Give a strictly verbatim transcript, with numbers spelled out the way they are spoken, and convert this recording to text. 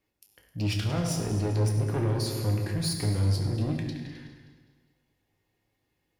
Die Straße, in der das Nikolaus-von-Kues-Gymnasium liegt,